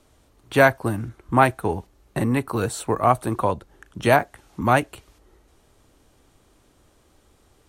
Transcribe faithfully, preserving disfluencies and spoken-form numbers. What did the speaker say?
Jacqueline, Michael, and Nicholas were often called Jack, Mike,